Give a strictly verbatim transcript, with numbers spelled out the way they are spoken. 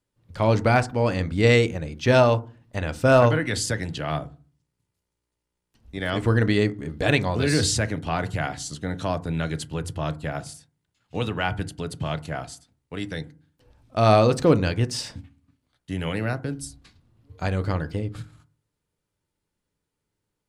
College basketball, N B A, N H L, N F L. I better get a second job. You know, if we're going to be betting all this. We're going to do a second podcast. It's going to call it the Nuggets Blitz podcast or the Rapids Blitz podcast. What do you think? Uh, let's go with Nuggets. Do you know any Rapids? I know Connor Cape.